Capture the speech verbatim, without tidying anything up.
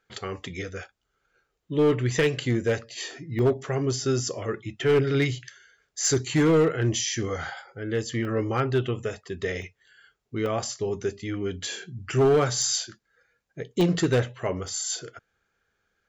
time together. Lord, we thank you that your promises are eternally secure and sure. And as we are reminded of that today, we ask, Lord, that you would draw us into that promise